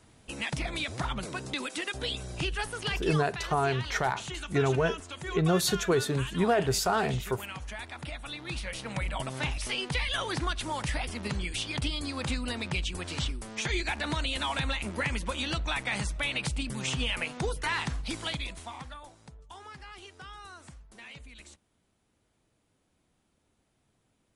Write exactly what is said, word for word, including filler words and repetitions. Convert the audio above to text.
Now tell me your problems, but do it to the beat. He dresses like in that time trapped. You know, when in those situations you had to sign for. I've carefully researched and weighed all the facts. See, J-Lo is much more attractive than you. She a ten, you a two, let me get you a tissue. Sure, you got the money and all them Latin Grammys, but you look like a Hispanic Steve Buscemi. Who's that? He played in Fargo.